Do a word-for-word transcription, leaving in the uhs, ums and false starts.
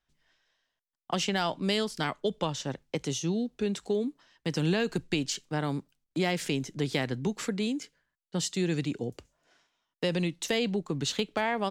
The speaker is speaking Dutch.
Als je nou mailt naar oppasser apenstaartje zoel punt com met een leuke pitch waarom jij vindt dat jij dat boek verdient, dan sturen we die op. We hebben nu twee boeken beschikbaar,